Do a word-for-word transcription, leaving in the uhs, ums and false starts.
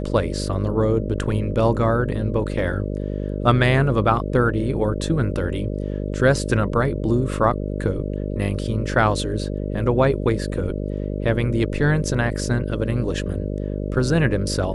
place on the road between Bellegarde and Beaucaire, a man of about thirty or two and thirty, dressed in a bright blue frock coat, nankeen trousers, and a white waistcoat, having the appearance and accent of an Englishman, presented himself